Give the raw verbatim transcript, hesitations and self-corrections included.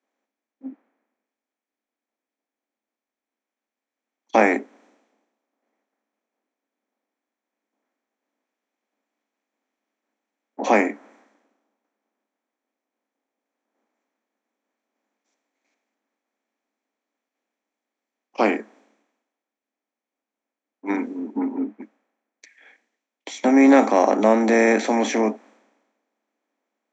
うん。はい。はい。はい。うんうんうんうんうん。ちなみになんか、なんでその仕事